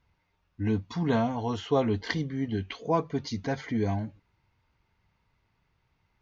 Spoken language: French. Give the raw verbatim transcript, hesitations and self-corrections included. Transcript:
Le Poulain reçoit le tribut de trois petits affluents,